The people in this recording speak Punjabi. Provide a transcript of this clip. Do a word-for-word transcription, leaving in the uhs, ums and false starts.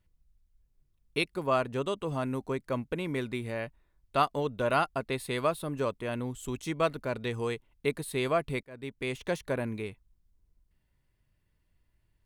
ਇੱਕ ਵਾਰ ਜਦੋਂ ਤੁਹਾਨੂੰ ਕੋਈ ਕੰਪਨੀ ਮਿਲਦੀ ਹੈ, ਤਾਂ ਉਹ ਦਰਾਂ ਅਤੇ ਸੇਵਾ ਸਮਝੌਤਿਆਂ ਨੂੰ ਸੂਚੀਬੱਧ ਕਰਦੇ ਹੋਏ ਇੱਕ ਸੇਵਾ ਠੇਕਾ ਦੀ ਪੇਸ਼ਕਸ਼ ਕਰਨਗੇ।